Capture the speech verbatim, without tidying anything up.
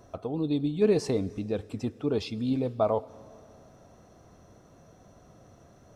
uno dei migliori esempi di architettura civile barocca